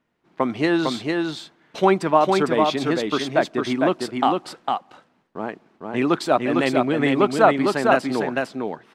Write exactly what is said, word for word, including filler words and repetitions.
From his, from his point of observation, point of observation his, perspective, his perspective, he looks, he looks up. Right, right. He looks up, he and looks then up, when, and he looks up, he's saying that's north.